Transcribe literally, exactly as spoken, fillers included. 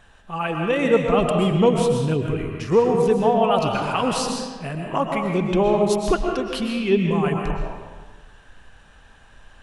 I laid about me most nobly, drove them all out of the house, and locking the doors, put the key in my pocket.